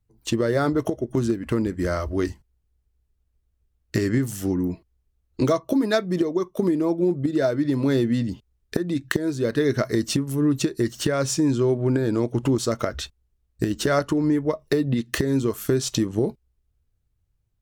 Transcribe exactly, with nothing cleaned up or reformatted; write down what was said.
kibayambeko okukuza ebitone byabwe. Ebivvulu. Nga kkumi na bbiri ogw'ekkumi n'ogumu bbiri abiri mu ebiri, Eddie Kenzo yategeka ekivvulu kye ekyasinze obunene n'okutuusa kati, ekyatuumibwa Eddie Kenzo Festival